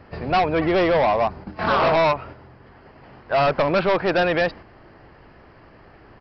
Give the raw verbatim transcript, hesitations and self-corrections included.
那我们就一个一个玩吧。然后，呃，等的时候可以在那边。